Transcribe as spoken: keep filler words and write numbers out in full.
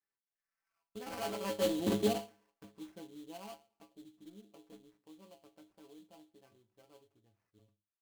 Una vegada la tècnica es procedirà a complir el que disposa l'apartat següent per a finalitzar la liquidació.